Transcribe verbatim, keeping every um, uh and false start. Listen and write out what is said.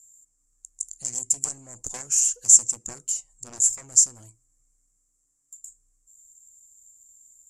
Elle est également proche, à cette époque, de la franc-maçonnerie.